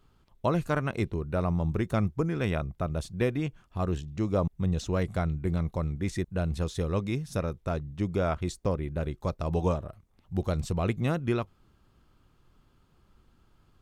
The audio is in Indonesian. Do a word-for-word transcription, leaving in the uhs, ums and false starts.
Oleh karena itu, dalam memberikan penilaian, Tandas Dedi harus juga menyesuaikan dengan kondisi dan sosiologi serta juga histori dari Kota Bogor. Bukan sebaliknya dilakukan